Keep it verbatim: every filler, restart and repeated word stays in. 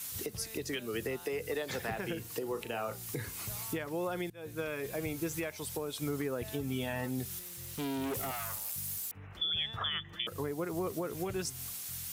it's it's a good movie. They, they it ends up happy. They work it out. Yeah, well, I mean, the, the I mean, this is the actual spoilers for the movie. Like in the end, he. Uh, wait, what what what what is?